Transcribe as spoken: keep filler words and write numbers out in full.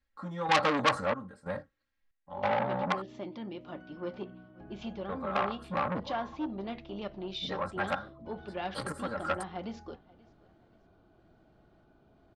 国をまたぐバスがあるんですね。मेडिकल centre में भर्ती हुए थे। इसी दौरान उन्होंने पचासी मिनट के लिए अपनी शक्तियां उपराष्ट्रपति कमला हैरिस को